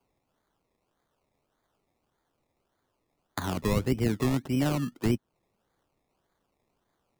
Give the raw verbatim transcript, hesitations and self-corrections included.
हाँ तो ऐसे खेलते हैं तीन हम एक